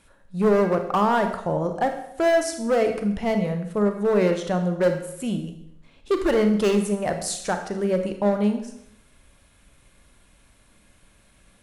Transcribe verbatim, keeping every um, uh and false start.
You're what I call a first-rate companion for a voyage down the Red Sea," he put in, gazing abstractedly at the awnings.